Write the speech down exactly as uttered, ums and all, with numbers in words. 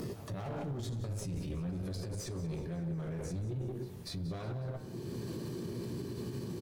Tra l'altro sono impazziti e manifestazioni in grandi magazzini, Silvana